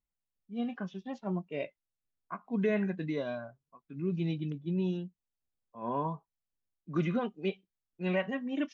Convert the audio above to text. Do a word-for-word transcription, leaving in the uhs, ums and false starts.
Iya ini kasusnya sama kayak aku Den kata dia. Waktu dulu gini gini gini. Oh, gue juga mi- ngelihatnya mirip